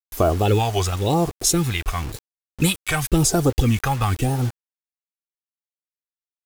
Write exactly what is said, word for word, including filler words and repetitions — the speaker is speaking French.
faire valoir vos avoirs sans vous les prendre. Mais quand vous pensez à votre premier compte bancaire, là,